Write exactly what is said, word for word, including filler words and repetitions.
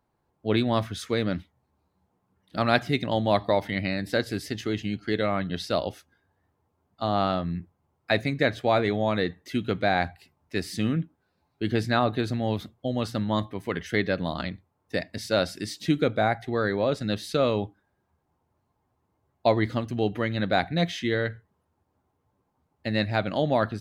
What do you want for Swayman? I'm not taking Ullmark off your hands. That's a situation you created on yourself. Um, I think that's why they wanted Tuukka back this soon, because now it gives them almost, almost a month before the trade deadline to assess, is Tuukka back to where he was? And if so, are we comfortable bringing it back next year and then having Ullmark as